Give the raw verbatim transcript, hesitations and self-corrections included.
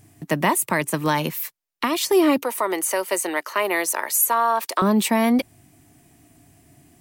The best parts of life. Ashley high-performance sofas and recliners are soft, on-trend,